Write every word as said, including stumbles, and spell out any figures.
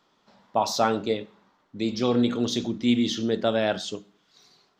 passa anche dei giorni consecutivi sul metaverso.